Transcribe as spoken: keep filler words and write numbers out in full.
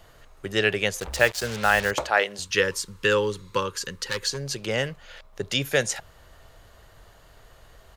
We did it against the Texans, Niners, Titans, Jets, Bills, Bucks, and Texans. Again, the defense